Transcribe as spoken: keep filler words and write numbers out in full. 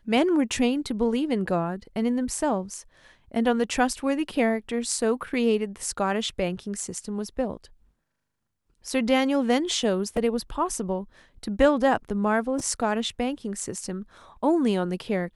Men were trained to believe in God and in themselves, and on the trustworthy characters so created the Scottish banking system was built. Sir Daniel then shows that it was possible to build up the marvelous Scottish banking system only on the character